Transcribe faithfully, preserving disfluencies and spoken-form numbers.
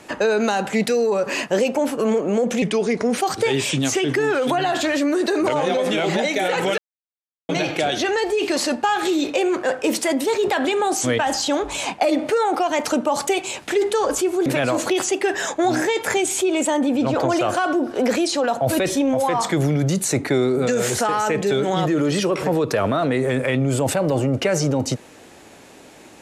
Euh, m'a plutôt euh, réconf- m'ont plutôt réconforté. C'est que, voilà, je, je me demande... Exactement. Mais je me dis que ce pari et cette véritable émancipation, oui. elle peut encore être portée plutôt, si vous le faites alors, souffrir, c'est qu'on rétrécit les individus, on ça. les rabougrit sur leur en petit fait, moi. En fait, ce que vous nous dites, c'est que euh, femmes, cette idéologie, je reprends vos termes, hein, mais elle, elle nous enferme dans une case identitaire.